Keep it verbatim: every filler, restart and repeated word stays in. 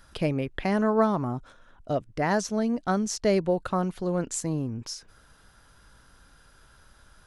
came a panorama of dazzling, unstable confluent scenes.